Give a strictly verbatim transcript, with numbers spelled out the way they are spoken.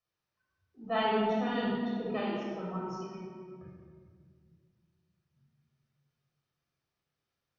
They returned to the gates of the monastery.